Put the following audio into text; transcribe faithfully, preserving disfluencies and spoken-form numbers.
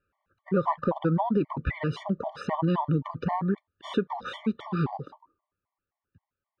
Le raccordement des populations concernées en eau potable se poursuit toujours.